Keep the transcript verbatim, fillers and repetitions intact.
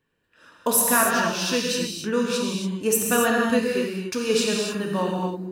Oskarża, szydzi, bluźni, jest pełen pychy, czuje się równy Bogu.